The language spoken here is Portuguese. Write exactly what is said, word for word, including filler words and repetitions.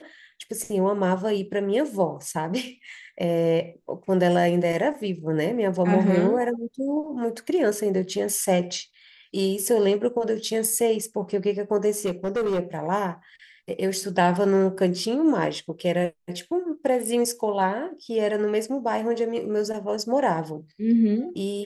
Tipo assim, eu amava ir para minha avó, sabe? É, quando ela ainda era viva, né? Minha avó morreu, eu Aham. era muito, muito criança ainda, eu tinha sete. E isso eu lembro quando eu tinha seis, porque o que que acontecia? Quando eu ia para lá, eu estudava num cantinho mágico, que era tipo um prezinho escolar, que era no mesmo bairro onde a mi- meus avós moravam. Uhum.